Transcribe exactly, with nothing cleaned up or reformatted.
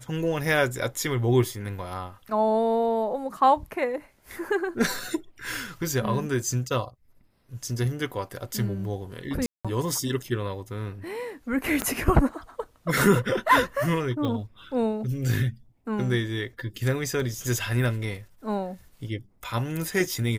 성공을 해야지 아침을 먹을 수 있는 거야. 어, 어머, 가혹해. 그치? 음. 아, 근데 진짜, 진짜 힘들 것 같아. 아침 음. 못 먹으면. 일찍 그... 여섯 시 이렇게 일어나거든. 왜 이렇게 일찍 일어나? 그러니까. 어, 어. 근데, 어. 근데 이제 그 기상 미션이 진짜 잔인한 게, 어. 이게 밤새 진행이